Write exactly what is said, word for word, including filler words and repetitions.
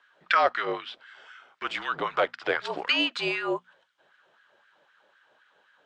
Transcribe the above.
tacos, but you weren't going back to the dance floor. We'll feed you.